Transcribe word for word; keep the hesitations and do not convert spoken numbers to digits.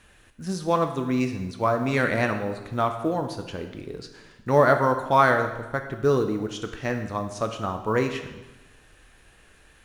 This is one of the reasons why mere animals cannot form such ideas, nor ever acquire the perfectibility which depends on such an operation.